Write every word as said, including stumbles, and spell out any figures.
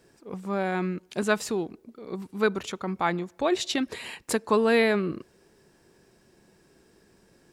в, за всю виборчу кампанію в Польщі. Це коли